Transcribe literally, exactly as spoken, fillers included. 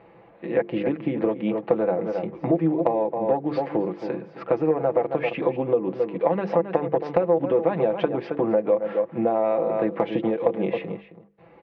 jakiejś wielkiej drogi tolerancji. Mówił o Bogu Stwórcy, wskazywał na wartości ogólnoludzkie. One są tą podstawą budowania czegoś wspólnego na tej płaszczyźnie odniesień.